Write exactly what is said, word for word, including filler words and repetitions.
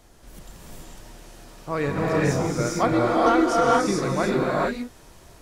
Oh yeah, don't say that. Why do you, why do you, why do you, why do you,